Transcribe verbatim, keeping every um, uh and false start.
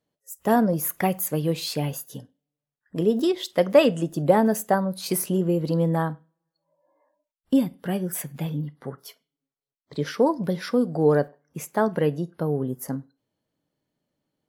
Стану искать свое счастье. Глядишь, тогда и для тебя настанут счастливые времена. И отправился в дальний путь. Пришел в большой город и стал бродить по улицам.